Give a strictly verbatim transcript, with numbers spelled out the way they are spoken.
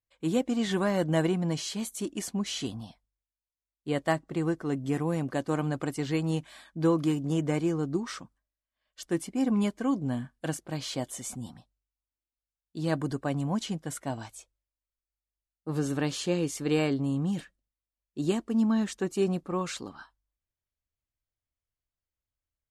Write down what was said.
и я переживаю одновременно счастье и смущение. Я так привыкла к героям, которым на протяжении долгих дней дарила душу, что теперь мне трудно распрощаться с ними. Я буду по ним очень тосковать. Возвращаясь в реальный мир, я понимаю, что тени прошлого